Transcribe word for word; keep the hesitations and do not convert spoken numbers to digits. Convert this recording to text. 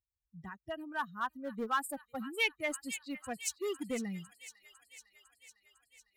Doctor हमरा हाथ में देवा से पहले टेस्ट स्ट्रिप पर छींक देलनि।